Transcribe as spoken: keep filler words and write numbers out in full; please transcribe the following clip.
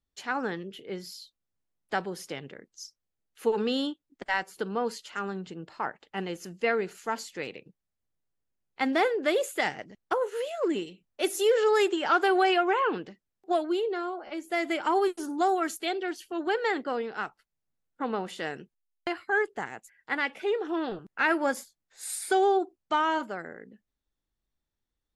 challenge is double standards. For me, that's the most challenging part, and it's very frustrating. And then they said, oh, really? It's usually the other way around. What we know is that they always lower standards for women going up promotion. I heard that, and I came home. I was so bothered.